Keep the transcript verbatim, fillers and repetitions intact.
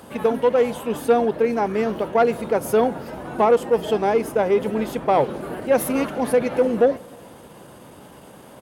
que dão toda a instrução, o treinamento, a qualificação para os profissionais da rede municipal. E assim a gente consegue ter um bom